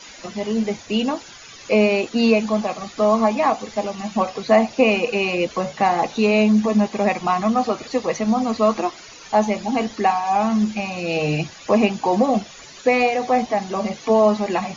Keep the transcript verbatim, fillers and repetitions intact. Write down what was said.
conocer el destino eh, y encontrarnos todos allá, porque a lo mejor tú sabes que eh, pues cada quien, pues nuestros hermanos, nosotros, si fuésemos nosotros, hacemos el plan eh, pues en común, pero pues están los esposos, las